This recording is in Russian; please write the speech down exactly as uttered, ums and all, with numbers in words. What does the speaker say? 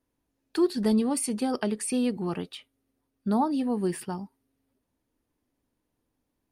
Тут до него сидел Алексей Егорыч, но он его выслал.